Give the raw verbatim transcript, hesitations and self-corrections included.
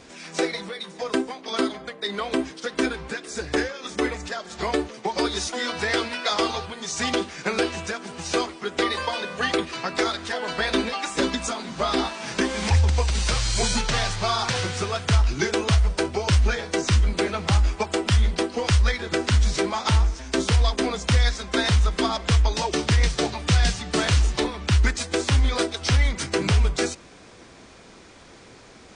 Say they ready for the funk, but I don't think they know. Straight to the depths of hell is where them cowards go. Well, all your skill down, nigga, holler when you see me. And let these devils be sorry for the day they finally free me. I got a caravan of niggas every time we ride. They can motherfuckers up when we pass by. Until I die, little like a football player. Cause even when I'm high, fuck with me and get crossed later. The future's in my eyes. Cause all I want is cash and things. I vibe up below, dance for my flashy brands. Uh, bitches pursue me like a dream. And I'm a just